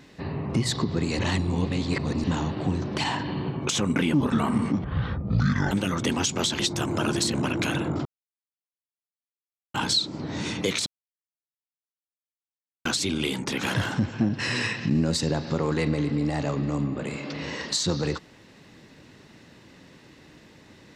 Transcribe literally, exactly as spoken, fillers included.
Descubrirán nuove enigma oculta. Sonríe, burlón. Anda, los demás pasajes están para desembarcar. Así le entregará. No será problema eliminar a un hombre sobre